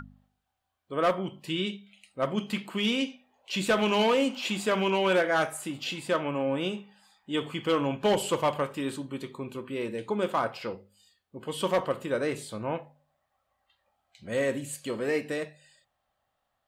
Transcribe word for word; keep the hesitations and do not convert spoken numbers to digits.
Dove la butti? La butti qui. Ci siamo noi, ci siamo noi ragazzi, ci siamo noi. Io qui però non posso far partire subito il contropiede. Come faccio? Lo posso far partire adesso, no? Beh, rischio, vedete?